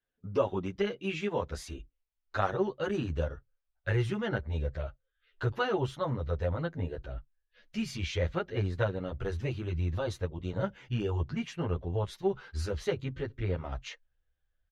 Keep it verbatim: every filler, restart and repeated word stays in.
Доходите и живота си. Карл Рийдър. Резюме на книгата. Каква е основната тема на книгата? Ти си шефът е издадена през две хиляди и двадесета година и е отлично ръководство за всеки предприемач.